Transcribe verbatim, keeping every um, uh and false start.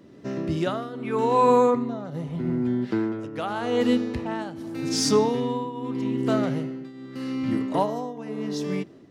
beyond your mind, a guided path that's so divine. You're always reaching.